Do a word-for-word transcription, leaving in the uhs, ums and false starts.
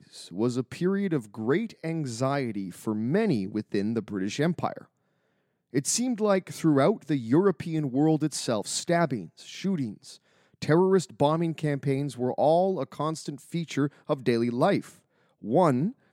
was a period of great anxiety for many within the British Empire. It seemed like throughout the European world itself, stabbings, shootings, terrorist bombing campaigns were all a constant feature of daily life. One